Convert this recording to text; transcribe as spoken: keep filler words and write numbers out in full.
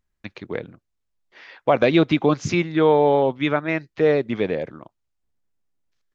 anche quello. Guarda, io ti consiglio vivamente di vederlo.